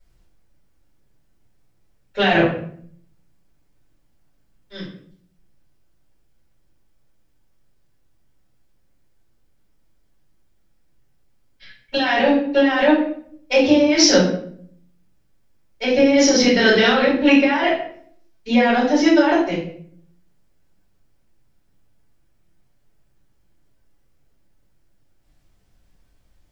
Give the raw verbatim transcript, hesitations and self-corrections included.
Claro. Mm. Claro, claro. Es que eso, es que eso, si te lo tengo que explicar, ya no está haciendo arte.